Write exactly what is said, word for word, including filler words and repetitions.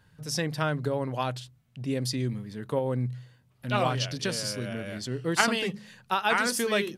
At the same time, go and watch the M C U movies or go and, and oh, watch yeah, the Justice yeah, League yeah, movies yeah. or, or something. I, mean, I, I just honestly, feel like